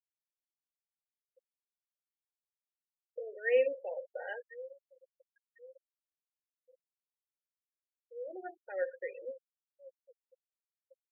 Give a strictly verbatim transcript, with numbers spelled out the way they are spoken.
Green salsa. A little bit of sour cream.